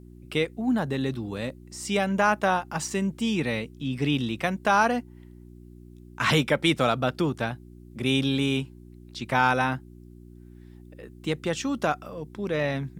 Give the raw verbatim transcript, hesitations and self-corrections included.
che una delle due sia andata a sentire i grilli cantare. Hai capito la battuta? Grilli, cicala. Ti è piaciuta oppure